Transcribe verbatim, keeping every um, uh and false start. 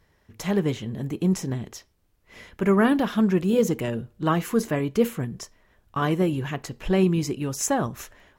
television and the internet. But around a hundred years ago, life was very different. Either you had to play music yourself,